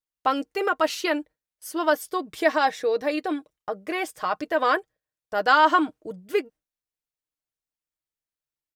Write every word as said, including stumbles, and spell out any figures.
पङ्क्तिम् अपश्यन् स्ववस्तुभ्यः शोधयितुम् अग्रे स्थापितवान् तदाहम् उद्विग्नः अभवम्।